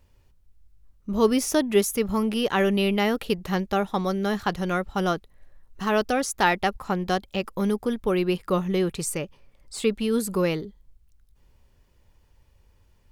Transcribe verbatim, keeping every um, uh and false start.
ভৱিষ্যৎ দৃষ্টিভংগী আৰু নিৰ্ণায়ক সিদ্ধান্তৰ সমন্বয় সাধনৰ ফলত ভাৰতৰ ষ্টাৰ্টআপ খণ্ডত এক অনুকূল পৰিৱেশ গঢ় লৈ উঠিছেঃ শ্ৰী পীযূষ গোৱেল